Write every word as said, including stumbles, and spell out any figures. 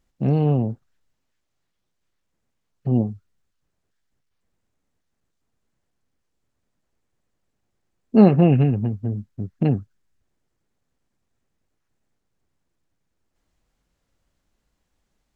うん、うん、うん、うん、うん、うん、うん、うん、うん、